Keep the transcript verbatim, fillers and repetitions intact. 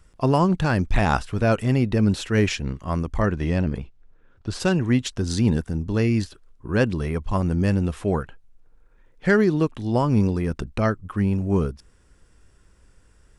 A long time passed without any demonstration on the part of the enemy. The sun reached the zenith and blazed redly upon the men in the fort. Harry looked longingly at the dark green woods.